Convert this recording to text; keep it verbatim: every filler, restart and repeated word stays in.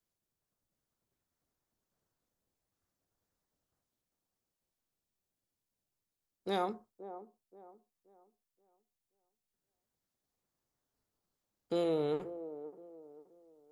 Ja. Mhm.